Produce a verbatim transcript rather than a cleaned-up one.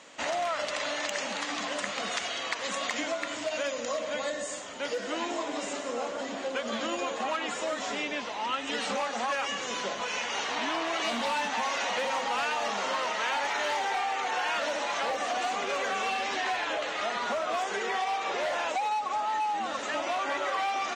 Four. The, the, groove, the groove of twenty fourteen is on your doorstep. You were the one that allowed for radical